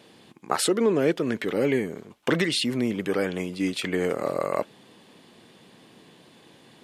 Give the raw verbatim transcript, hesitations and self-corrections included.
Особенно на это напирали прогрессивные либеральные деятели.